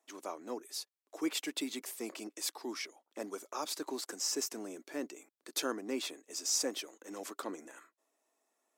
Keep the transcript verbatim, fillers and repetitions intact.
without notice. Quick strategic thinking is crucial, and with obstacles consistently impending, determination is essential in overcoming them.